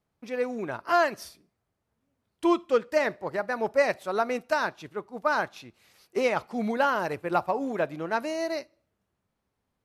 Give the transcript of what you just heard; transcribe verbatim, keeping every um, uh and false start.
una, anzi, tutto il tempo che abbiamo perso a lamentarci, preoccuparci e accumulare per la paura di non avere,